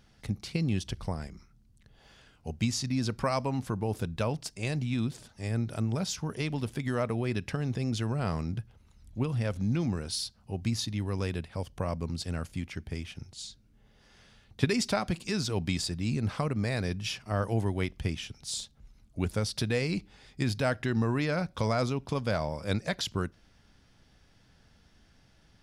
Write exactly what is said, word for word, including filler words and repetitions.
continues to climb. Obesity is a problem for both adults and youth, and unless we're able to figure out a way to turn things around, we'll have numerous obesity-related health problems in our future patients. Today's topic is obesity and how to manage our overweight patients. With us today is Doctor Maria Collazo Clavel, an expert.